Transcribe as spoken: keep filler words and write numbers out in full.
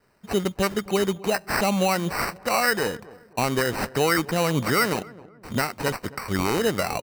This is the perfect way to get someone started on their storytelling journey. It's not just a creative outlet.